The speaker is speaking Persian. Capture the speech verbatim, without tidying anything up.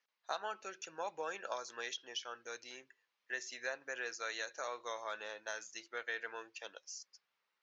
همانطور که ما با این آزمایش نشان دادیم، رسیدن به رضایت آگاهانه نزدیک به غیر ممکن است.